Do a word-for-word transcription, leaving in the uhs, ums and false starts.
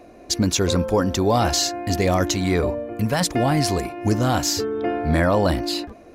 Investments are as important to us as they are to you. Invest wisely with us. Merrill Lynch.